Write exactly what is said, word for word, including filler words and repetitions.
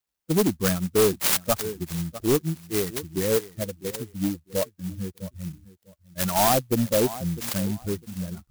The little brown bird trusted with an important heir to where it had a better view of Dot and her companion, and eyed them both in the same personality.